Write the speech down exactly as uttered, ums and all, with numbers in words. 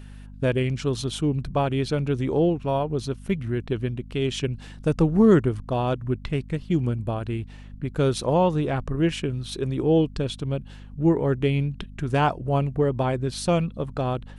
That angels assumed bodies under the old law was a figurative indication that the Word of God would take a human body, because all the apparitions in the Old Testament were ordained to that one whereby the Son of God